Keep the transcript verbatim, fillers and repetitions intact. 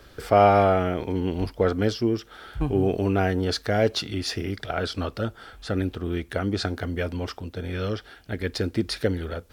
Fa uns quants mesos, uh-huh. un any i escaig, i sí, clar, es nota, s'han introduït canvis, s'han canviat molts contenidors, en aquest sentit sí que ha millorat.